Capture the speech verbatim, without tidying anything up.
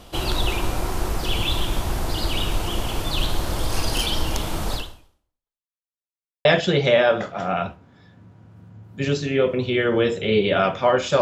I actually have uh, Visual Studio open here with a uh, PowerShell